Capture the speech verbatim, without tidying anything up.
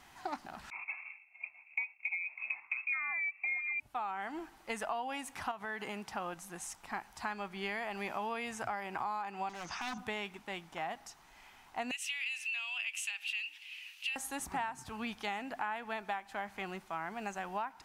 Farm is always covered in toads this time of year, and we always are in awe and wonder of how big they get. And this year is no exception. Just this past weekend, I went back to our family farm, and as I walked